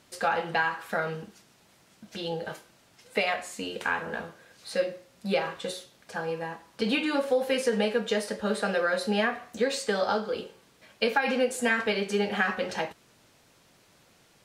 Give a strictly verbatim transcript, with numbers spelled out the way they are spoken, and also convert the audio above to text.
gotten back from being a fancy, I don't know. So yeah, just tell you that. Did you do a full face of makeup just to post on the Roast Me app? You're still ugly. If I didn't snap it, it didn't happen type.